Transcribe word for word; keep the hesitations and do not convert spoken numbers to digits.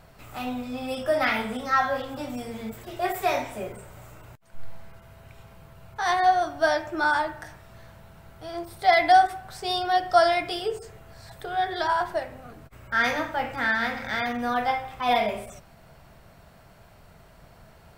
and recognizing our individual differences. I have a birthmark. Instead of seeing my qualities, students laugh at me. I am a Pathan. I am not a terrorist.